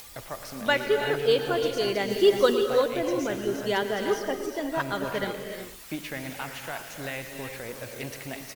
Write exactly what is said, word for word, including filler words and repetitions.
బడ్జెట్ను ఏర్పాటు చేయడానికి కొన్ని కోటలు మరియు త్యాగాలు ఖచ్చితంగా అవసరం.